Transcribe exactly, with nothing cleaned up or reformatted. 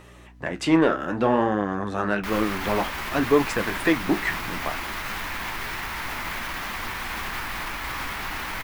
dix dans un album, dans leur album qui s'appelle Fake Book.